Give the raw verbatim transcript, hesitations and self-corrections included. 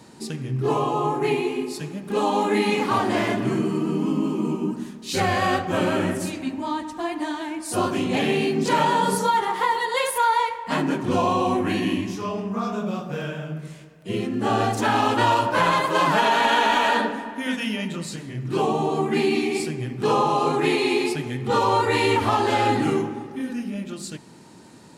Singing glory, singing glory, hallelujah. Shepherds keeping watch by night saw the angels, what a heavenly sight, and the glory shone round about them in the town of Bethlehem. Hear the angels singing glory, singing glory, singing glory, hallelujah. Hear the angels sing.